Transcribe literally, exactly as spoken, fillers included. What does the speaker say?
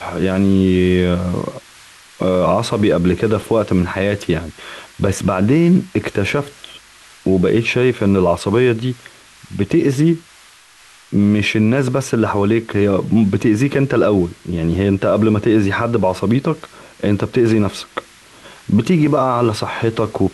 يعني آه، عصبي قبل كده في وقت من حياتي يعني. بس بعدين اكتشفت وبقيت شايف ان العصبية دي بتأذي مش الناس بس اللي حواليك، هي بتأذيك انت الاول. يعني هي انت قبل ما تأذي حد بعصبيتك انت بتأذي نفسك، بتيجي بقى على صحتك